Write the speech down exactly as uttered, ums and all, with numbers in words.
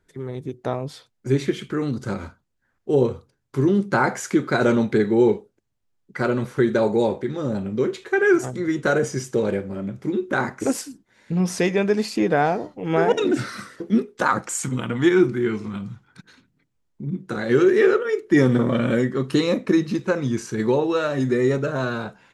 Pimenta e tal. Deixa eu te perguntar. Ô, por um táxi que o cara não pegou, o cara não foi dar o golpe? Mano, de onde caras Ah, inventaram essa história, mano? Por um Não, táxi. s- não sei de onde eles tiraram, Mano, mas um táxi, mano. Meu Deus, mano. Um tá, eu, eu não entendo, mano. Quem acredita nisso? É igual a ideia da